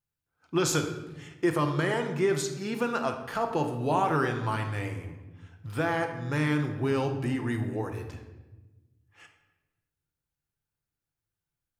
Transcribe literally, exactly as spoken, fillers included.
Listen, if a man gives even a cup of water in my name, that man will be rewarded.